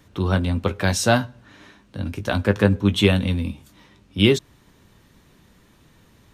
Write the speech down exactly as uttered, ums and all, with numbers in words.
Tuhan yang perkasa, dan kita angkatkan pujian ini. Yesus